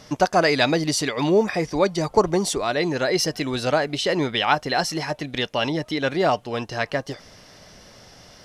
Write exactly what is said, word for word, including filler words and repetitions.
انتقل إلى مجلس العموم حيث وجه كوربين سؤالين لرئيسة الوزراء بشأن مبيعات الأسلحة البريطانية إلى الرياض وانتهاكات